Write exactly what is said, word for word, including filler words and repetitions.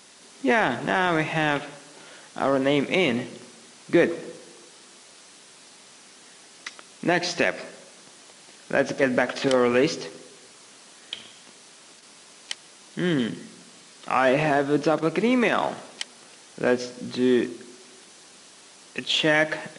Yeah, now we have our name in. Good. Next step. Let's get back to our list. Hmm. I have a duplicate email. Let's do a check